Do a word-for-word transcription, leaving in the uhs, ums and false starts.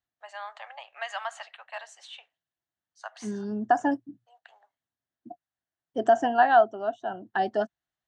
Mas eu não terminei. Mas é uma série que eu quero assistir. Só preciso Hum, tá sendo... de um tempinho. Tá sendo legal, eu tô gostando. Aí tô